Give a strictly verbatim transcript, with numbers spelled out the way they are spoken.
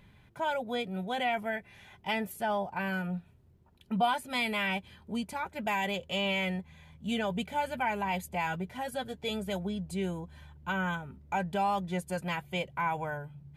cuddle with and whatever. And so, um, Boss Man and I, we talked about it, and, you know, because of our lifestyle, because of the things that we do, um, a dog just does not fit our